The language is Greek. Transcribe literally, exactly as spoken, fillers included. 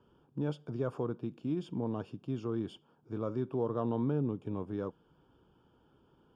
μιας διαφορετικής μοναχικής ζωής, δηλαδή του οργανωμένου κοινοβιακού.